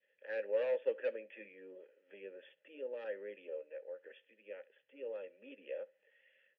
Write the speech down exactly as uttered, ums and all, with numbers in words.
And we're also coming to you via the Steel Eye Radio Network, or Steel Eye Media.